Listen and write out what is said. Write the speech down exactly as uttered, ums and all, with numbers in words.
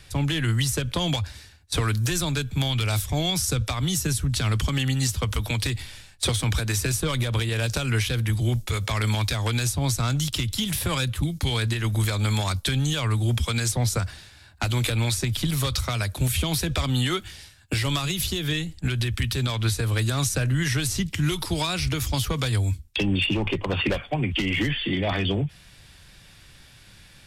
Assemblée le huit septembre sur le désendettement de la France. Parmi ses soutiens, le Premier ministre peut compter sur son prédécesseur. Gabriel Attal, le chef du groupe parlementaire Renaissance, a indiqué qu'il ferait tout pour aider le gouvernement à tenir. Le groupe Renaissance a donc annoncé qu'il votera la confiance. Et parmi eux, Jean-Marie Fievé, le député nord-de-sévrien, salue, je cite, le courage de François Bayrou. C'est une décision qui est pas facile à prendre et qui est juste, et il a raison.